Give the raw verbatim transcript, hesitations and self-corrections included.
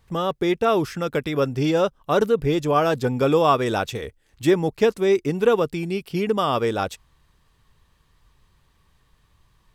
માં પેટા ઉષ્ણકટિબંધીય, અર્ધ ભેજવાળા જંગલો આવેલા છે, જે મુખ્યત્વે ઇન્દ્રવતીની ખીણમાં આવેલા છે.